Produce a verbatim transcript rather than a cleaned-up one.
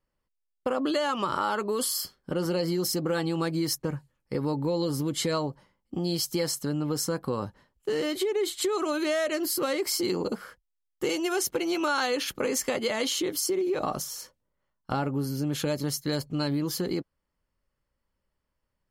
«Проблема, Аргус!» — разразился бранью магистр. Его голос звучал неестественно высоко. «Ты чересчур уверен в своих силах. Ты не воспринимаешь происходящее всерьез». Аргус в замешательстве остановился и